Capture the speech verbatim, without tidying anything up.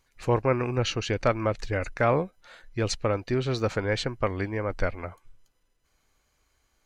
Formen una societat matriarcal i els parentius es defineixen per línia materna.